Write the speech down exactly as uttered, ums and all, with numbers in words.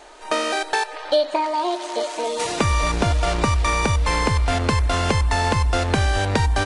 It's an ecstasy.